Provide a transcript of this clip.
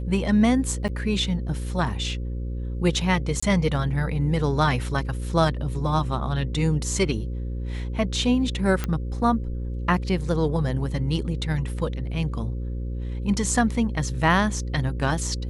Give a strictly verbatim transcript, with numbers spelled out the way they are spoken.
The immense accretion of flesh, which had descended on her in middle life like a flood of lava on a doomed city, had changed her from a plump, active little woman with a neatly turned foot and ankle into something as vast and august